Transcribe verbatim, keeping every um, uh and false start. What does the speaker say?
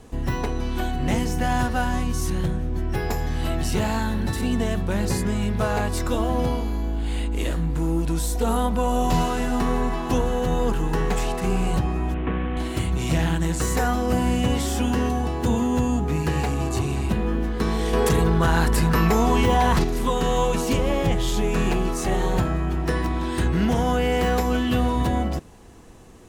Не здавайся, я твій небесний батько, я буду з тобою поруч йти, я не залишу у біді, триматиму я твоє життя, моє улюблене.